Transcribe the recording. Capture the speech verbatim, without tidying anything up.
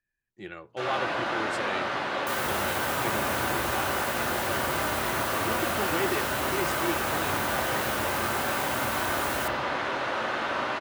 You know, a lot of people will say that, you know, look at the way that P S G is playing.